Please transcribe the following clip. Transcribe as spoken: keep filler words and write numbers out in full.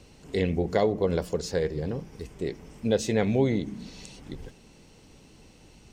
en Bukavu con la Fuerza Aérea, ¿no? Este, una escena muy...